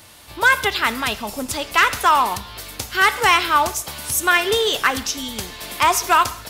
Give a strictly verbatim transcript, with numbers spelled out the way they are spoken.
มาตรฐานใหม่ของคนใช้การ์ดจอ Hardware House Smiley ไอ ที ASRock